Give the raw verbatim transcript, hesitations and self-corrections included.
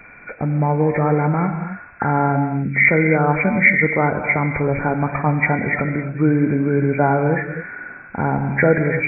a moral dilemma. Um, so yeah, I think this is a great example of how my content is going to be really, really varied. Um, Jodie was